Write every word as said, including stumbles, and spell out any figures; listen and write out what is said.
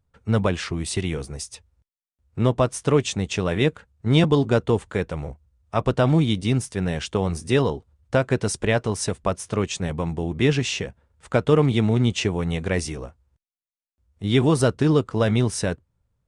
на большую серьезность. Но подстрочный человек не был готов к этому, а потому единственное, что он сделал, так это спрятался в подстрочное бомбоубежище, в котором ему ничего не грозило. Его затылок ломился от